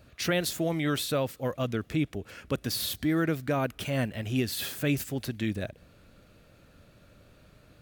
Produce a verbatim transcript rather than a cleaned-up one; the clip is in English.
transform yourself or other people, but the Spirit of God can, and he is faithful to do that.